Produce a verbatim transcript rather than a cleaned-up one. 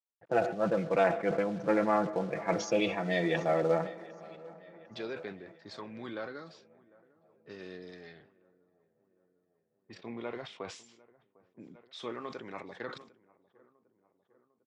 Hasta la segunda temporada, es que yo tengo un problema con dejar series a medias, la verdad. Yo depende, si son muy largas, eh, si son muy largas, pues mm, suelo no terminarlas. Creo que